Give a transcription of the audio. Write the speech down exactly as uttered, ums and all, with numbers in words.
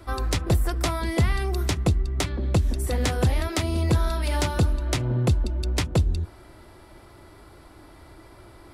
beso con lengua, se lo doy a mi novio.